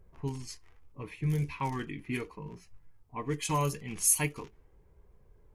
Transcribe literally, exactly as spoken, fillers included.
Examples of human-powered vehicles are rickshaws and cycle.